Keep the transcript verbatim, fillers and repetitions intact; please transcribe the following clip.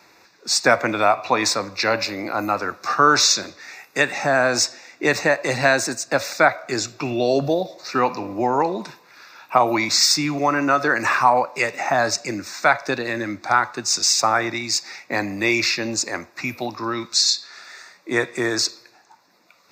step into that place of judging another person. It has, it, ha, it has its effect is global throughout the world, how we see one another and how it has infected and impacted societies and nations and people groups. It is